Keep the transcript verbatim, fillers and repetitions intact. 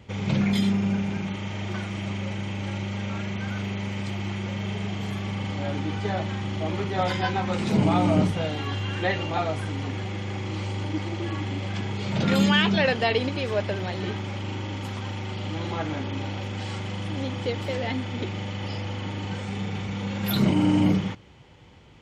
పంపించే వాళ్ళకన్నా కొంచెం బాగా వస్తాయి, ప్లేట్ బాగా వస్తుంది. నువ్వు మాట్లాడొద్దు, అడిగినకి పోతుంది మళ్ళీ. నువ్వు మాట్లాడుతున్నా నీకు చెప్పేదానికి.